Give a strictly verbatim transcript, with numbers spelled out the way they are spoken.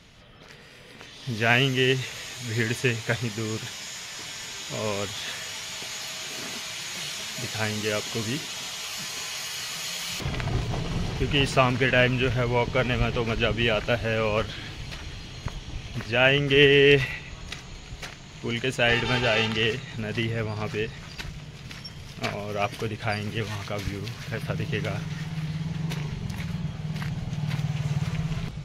जाएंगे भीड़ से कहीं दूर और दिखाएंगे आपको भी, क्योंकि शाम के टाइम जो है वॉक करने में तो मज़ा भी आता है। और जाएंगे पुल के साइड में, जाएंगे नदी है वहाँ पे और आपको दिखाएंगे वहाँ का व्यू कैसा दिखेगा।